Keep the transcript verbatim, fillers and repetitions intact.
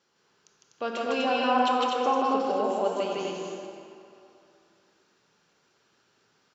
But we are not responsible for this.